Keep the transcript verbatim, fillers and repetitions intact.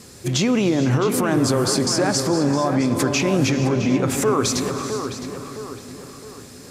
If Judy and her friends are successful in lobbying for change, it would be a first.